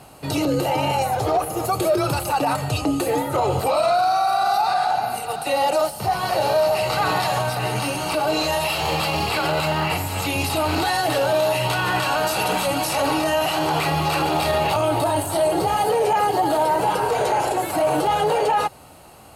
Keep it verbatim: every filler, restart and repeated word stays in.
너나 사람인데 이대로 살아 잘릴 거야 애쓰지 좀 말아 저도 괜찮아 All right say la la la la la